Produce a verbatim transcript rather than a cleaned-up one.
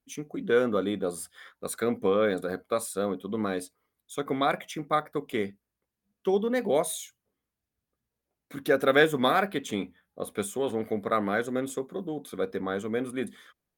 marketing cuidando ali das das campanhas, da reputação e tudo mais. Só que o marketing impacta o quê? Todo o negócio. Porque através do marketing, as pessoas vão comprar mais ou menos seu produto, você vai ter mais ou menos leads.